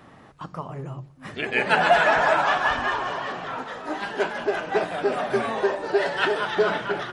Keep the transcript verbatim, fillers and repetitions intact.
Agak elok.